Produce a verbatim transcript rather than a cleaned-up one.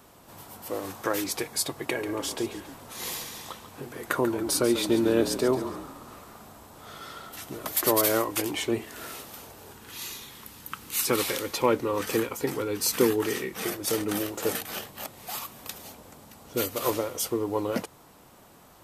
I've brazed it, stop it getting rusty. A bit of condensation in there still. That'll dry out eventually. It's had a bit of a tide mark in it. I think where they'd stored it, it, it was underwater. So that, oh, that's the one I had.